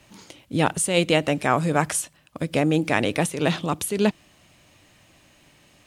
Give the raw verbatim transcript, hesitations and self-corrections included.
Ja se ei tietenkään ole hyväksi oikein minkään ikäisille lapsille.